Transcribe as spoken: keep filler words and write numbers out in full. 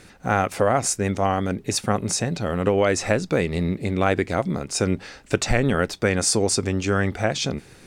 Uh, for us, the environment is front and centre, and it always has been in, in Labor governments. And for Tanya, it's been a source of enduring passion.